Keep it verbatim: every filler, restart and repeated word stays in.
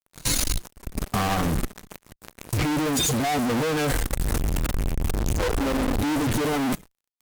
Um, he didn't survive the winter. Even get him